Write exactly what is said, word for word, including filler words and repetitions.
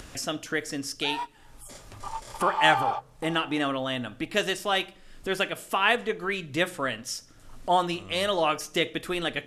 some tricks in Skate forever and not being able to land them. Because it's like, there's like a five degree difference on the analog stick between like a